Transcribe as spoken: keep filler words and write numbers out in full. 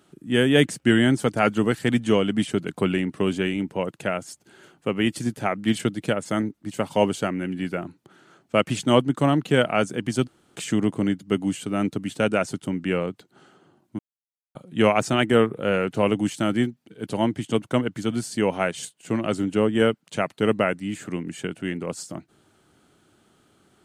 یه یه اکسپریانس و تجربه خیلی جالبی شده کل این پروژه، این پادکست، و به یه چیزی تبدیل شده که اصلا هیچ وقت خوابش هم نمیدیدم و پیشنهاد میکنم که از اپیزود شروع کنید به گوش دادن تا بیشتر دستتون بیاد. یا اصلا اگر تا حالا گوش ندید اتفاقا پیشنهاد میکنم اپیزود سی و هشت، چون از اونجا یه چپتر بعدی شروع میشه توی این داستان.